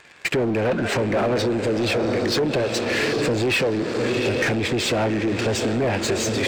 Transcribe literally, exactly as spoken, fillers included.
Störung der Rentenform, der Arbeitslosenversicherung, der Gesundheitsversicherung, dann kann ich nicht sagen, die Interessen der Mehrheit setzen sich